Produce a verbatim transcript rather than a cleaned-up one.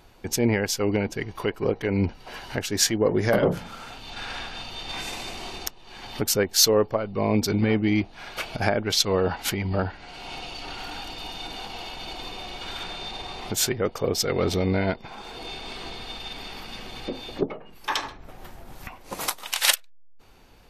It's in here, so we're going to take a quick look and actually see what we have. Looks like sauropod bones and maybe a hadrosaur femur. Let's see how close I was on that.